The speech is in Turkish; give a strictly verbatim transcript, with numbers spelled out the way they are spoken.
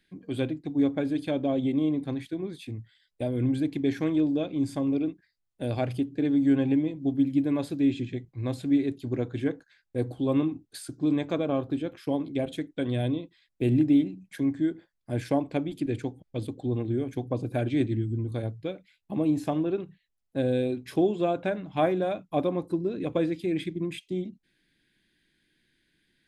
Özellikle bu yapay zeka daha yeni yeni tanıştığımız için yani önümüzdeki beş on yılda insanların e, hareketleri ve yönelimi bu bilgide nasıl değişecek, nasıl bir etki bırakacak ve kullanım sıklığı ne kadar artacak şu an gerçekten yani belli değil. Çünkü yani şu an tabii ki de çok fazla kullanılıyor, çok fazla tercih ediliyor günlük hayatta. Ama insanların e, çoğu zaten hala adam akıllı yapay zeka erişebilmiş değil.